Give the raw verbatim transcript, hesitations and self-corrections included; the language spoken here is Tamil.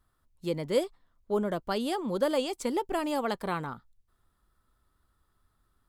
என்னது, உன்னோட பையன் முதலைய செல்லப்பிராணியா வளர்க்கறானா?